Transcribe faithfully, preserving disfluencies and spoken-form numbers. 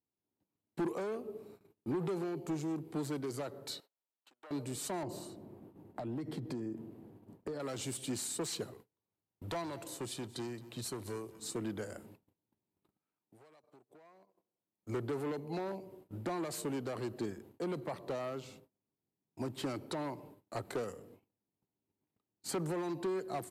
Pour eux, nous devons toujours poser des actes qui donnent du sens à l'équité et à la justice sociale dans notre société qui se veut solidaire. Voilà pourquoi le développement dans la solidarité et le partage me tient tant à cœur. Cette volonté a